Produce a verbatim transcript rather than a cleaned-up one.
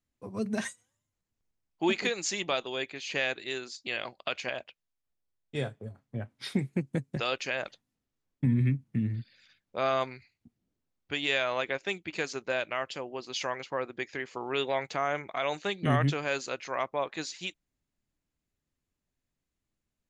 What was that? Who we couldn't see, by the way, because Chad is, you know, a Chad. Yeah, yeah, yeah. The Chad. hmm hmm Um, but yeah, like I think because of that, Naruto was the strongest part of the big three for a really long time. I don't think hmm Naruto has a dropout because he